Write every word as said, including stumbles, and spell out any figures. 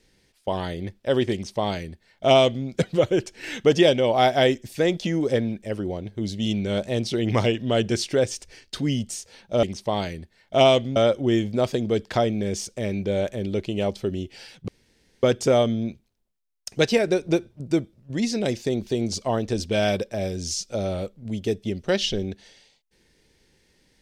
fine. Everything's fine. Um, but but yeah, no, I, I thank you and everyone who's been uh, answering my, my distressed tweets. Uh, everything's fine. Um, uh, with nothing but kindness and uh, and looking out for me. But um, but yeah, the, the the reason I think things aren't as bad as uh, we get the impression